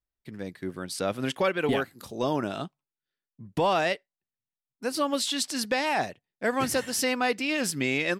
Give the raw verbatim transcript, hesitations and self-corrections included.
in Vancouver and stuff. And there's quite a bit of yeah. work in Kelowna, but that's almost just as bad. Everyone's had the same idea as me. And